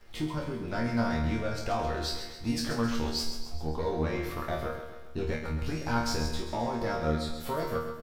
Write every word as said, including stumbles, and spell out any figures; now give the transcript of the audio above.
two hundred ninety-nine U S dollars. These commercials will go away forever. You'll get complete access to all our downloads forever.